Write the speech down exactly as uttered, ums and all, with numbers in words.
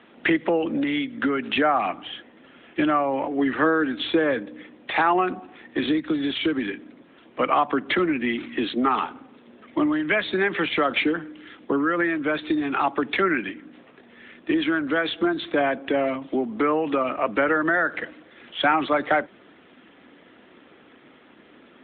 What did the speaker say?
People need good jobs. You know, we've heard it said, talent is equally distributed, but opportunity is not. When we invest in infrastructure, we're really investing in opportunity. These are investments that uh, will build a, a better America. Sounds like I